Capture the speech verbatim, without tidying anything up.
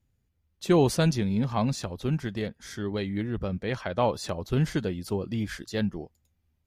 旧三井银行小樽支店是位于日本北海道小樽市的一座历史建筑。